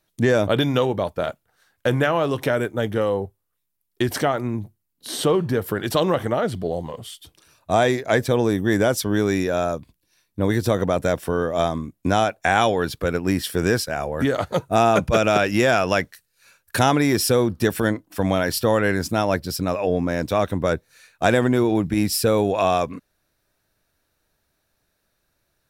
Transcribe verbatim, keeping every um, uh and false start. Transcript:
Yeah. I didn't know about that. And now I look at it and I go, it's gotten so different. It's unrecognizable almost. I, I totally agree. That's really, uh, you know, we could talk about that for um, not hours, but at least for this hour. Yeah. uh, but uh, yeah, like comedy is so different from when I started. It's not like just another old man talking, but I never knew it would be so, um,